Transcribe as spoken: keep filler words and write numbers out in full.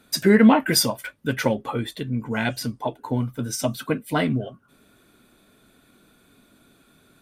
Superior to Microsoft, the troll posted and grabbed some popcorn for the subsequent flame war.